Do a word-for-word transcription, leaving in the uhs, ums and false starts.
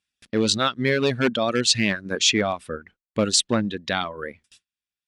It was not merely her daughter's hand that she offered, but a splendid dowry.